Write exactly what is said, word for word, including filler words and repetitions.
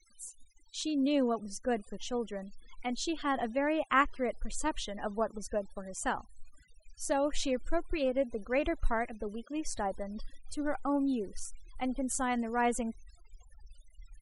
She knew what was good for children, and she had a very accurate perception of what was good for herself. So she appropriated the greater part of the weekly stipend to her own use, and consigned the rising